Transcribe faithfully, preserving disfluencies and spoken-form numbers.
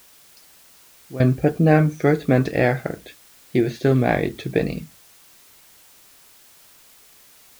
When Putnam first met Earhart, he was still married to Binnie.